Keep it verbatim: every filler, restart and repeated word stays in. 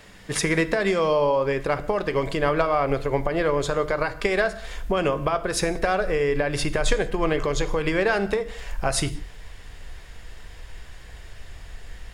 El secretario de Transporte, con quien hablaba nuestro compañero Gonzalo Carrasqueras, bueno, va a presentar eh, la licitación, estuvo en el Consejo Deliberante, así